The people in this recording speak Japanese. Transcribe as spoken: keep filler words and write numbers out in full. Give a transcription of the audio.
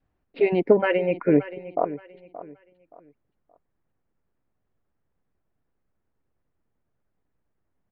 急に隣に来る人が。